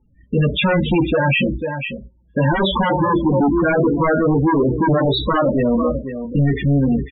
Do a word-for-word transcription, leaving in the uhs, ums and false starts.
in a turnkey fashion. fashion. The house call group will be proud to partner with you if you have a spot available in your community.